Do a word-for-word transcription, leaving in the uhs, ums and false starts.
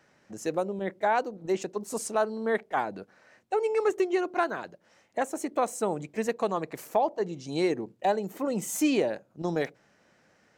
Você vai no mercado, deixa todo o seu salário no mercado. Então ninguém mais tem dinheiro para nada. Essa situação de crise econômica e falta de dinheiro, ela influencia no mercado.